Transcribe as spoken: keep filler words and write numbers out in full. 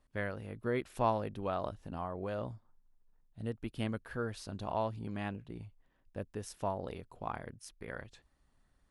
Verily, a great folly dwelleth in our will, and it became a curse unto all humanity that this folly acquired spirit.